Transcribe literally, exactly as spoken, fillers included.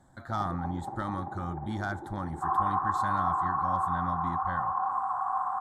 dot com and use promo code Beehive twenty for twenty percent off your golf and M L B apparel.